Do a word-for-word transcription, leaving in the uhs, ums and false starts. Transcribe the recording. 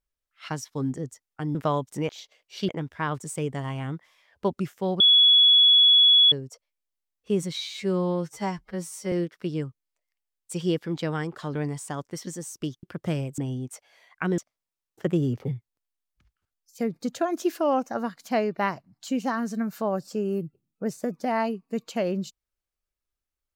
has funded and involved in it. She, and I'm proud to say that I am. But before we here's a short episode for you to hear from Joanne Colleran herself. This was a speech prepared, made, and for the evening. So the twenty-fourth of October two thousand fourteen was the day that changed